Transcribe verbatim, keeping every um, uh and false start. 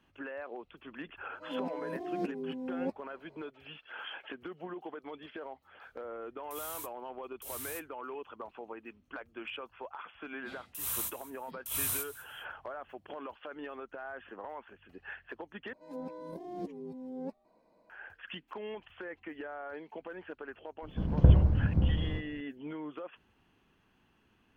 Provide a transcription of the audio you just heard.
plaire au tout public, soit on met les trucs les plus dingues qu'on a vus de notre vie. C'est deux boulots complètement différents. Euh, dans l'un, bah, on envoie deux trois mails, dans l'autre, bah, faut envoyer des plaques de choc, faut harceler les artistes, faut dormir en bas de chez eux, voilà, faut prendre leur famille en otage, c'est vraiment, c'est, c'est, c'est compliqué. Ce qui compte, c'est qu'il y a une compagnie qui s'appelle les trois points de suspension qui nous offre